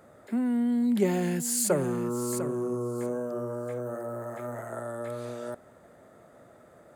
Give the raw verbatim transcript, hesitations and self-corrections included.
Mm, yes, sir. Yes, sir.